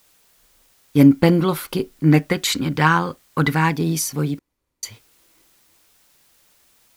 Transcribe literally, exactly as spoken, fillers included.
Jen pendlovky netečně dál odvádějí svoji práci.